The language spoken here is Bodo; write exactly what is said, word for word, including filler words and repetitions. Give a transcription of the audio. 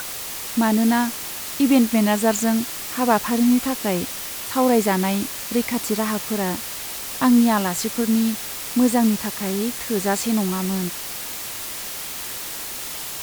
मानोना इभेन्ट मेनेजारजों हाबाफारिनि थाखाय सावरायजानाय रैखाथि राहाफोरा आंनि आलासिफोरनि मोजांनि थाखाय थोजासे नङामोन।